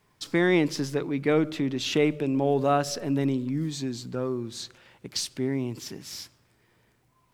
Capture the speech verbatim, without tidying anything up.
experiences that we go to to shape and mold us, and then he uses those experiences